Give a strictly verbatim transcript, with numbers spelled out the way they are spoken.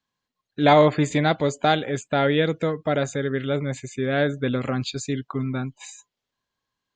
La oficina postal está abierto para servir las necesidades de los ranchos circundantes.